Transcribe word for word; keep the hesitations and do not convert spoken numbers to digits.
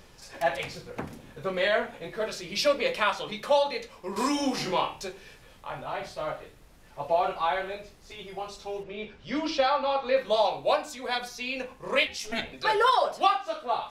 at Exeter. The mayor, in courtesy, he showed me a castle. He called it Rougemont. And I started. A bard of Ireland, see, he once told me, you shall not live long once you have seen Richmond. My lord! What's o'clock?